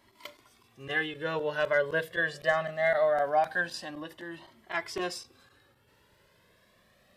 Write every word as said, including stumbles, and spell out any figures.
And there you go. We'll have our lifters down in there, or our rockers and lifter access.